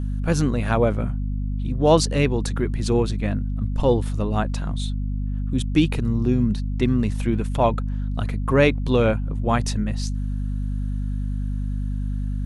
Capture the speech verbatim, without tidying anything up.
Presently, however, he was able to grip his oars again and pull for the lighthouse, whose beacon loomed dimly through the fog like a great blur of whiter mist.